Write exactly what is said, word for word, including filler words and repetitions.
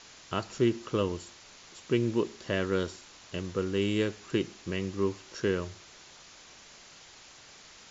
Artillery Close, Springwood Terrace, and Berlayer Creek Mangrove Trail.